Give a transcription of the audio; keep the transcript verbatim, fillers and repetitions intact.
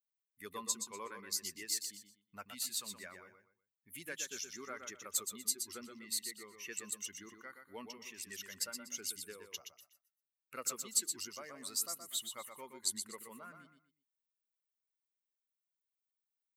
Wiodącym kolorem jest niebieski, napisy są białe. Widać też biura, gdzie pracownicy Urzędu Miejskiego, siedząc przy biurkach, łączą się z mieszkańcami przez wideoczat. Pracownicy używają zestawów słuchawkowych z mikrofonami